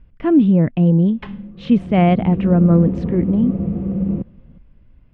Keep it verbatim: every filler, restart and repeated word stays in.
"Come here, Amy," she said after a moment's scrutiny.